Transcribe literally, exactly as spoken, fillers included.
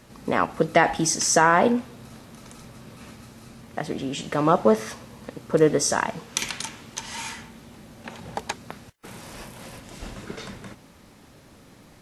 Now put that piece aside. That's what you should come up with. And put it aside.